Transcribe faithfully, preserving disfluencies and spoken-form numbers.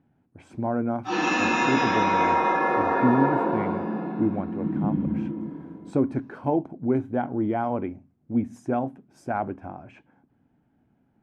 We're smart enough and capable enough of doing the thing we want to accomplish. So to cope with that reality, we self-sabotage